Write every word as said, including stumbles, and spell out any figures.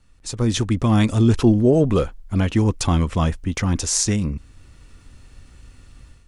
Suppose you'll be buying a little warbler and at your time of life be trying to sing.